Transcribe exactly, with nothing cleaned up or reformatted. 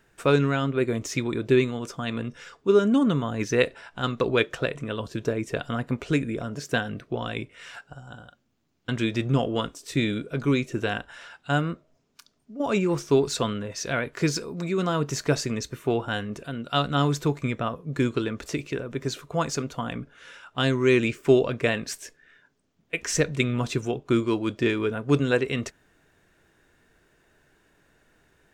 phone around, we're going to see what you're doing all the time, and we'll anonymize it, um, but we're collecting a lot of data. And I completely understand why uh, Andrew did not want to agree to that. Um, what are your thoughts on this, Eric? Because you and I were discussing this beforehand, and I, and I was talking about Google in particular, because for quite some time I really fought against accepting much of what Google would do, and I wouldn't let it into